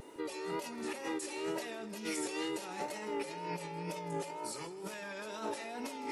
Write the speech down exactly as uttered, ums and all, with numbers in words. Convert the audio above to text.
Und hätte er nicht gehalten, so wäre er nie